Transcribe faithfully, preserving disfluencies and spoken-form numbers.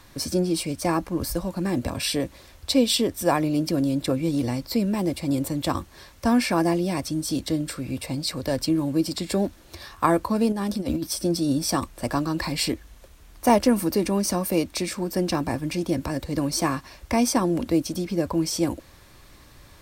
首席经济学家布鲁斯·霍克曼表示，这是自二零零九年九月以来最慢的全年增长。当时澳大利亚经济正处于全球的金融危机之中，而 COVID 十九 的预期经济影响才刚刚开始。在政府最终消费支出增长 百分之一点八 的推动下，该项目对 G D P 的贡献